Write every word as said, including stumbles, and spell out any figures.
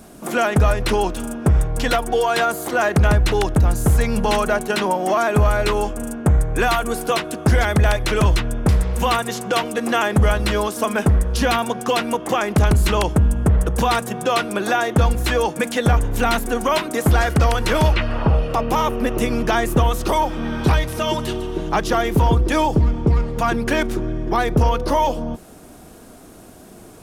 Flying guy tote. Kill a boy and slide night boat. And sing bout that you know while while oh. Lord we stop the crime like glow. Vanish down the nine brand new. So me draw my gun, my pint and slow. The party done, me lie down few. Me killer flash the rum, this life down you. Pop off me thing, guys don't screw. Lights out, I drive out you. Pan clip, wipe out crew.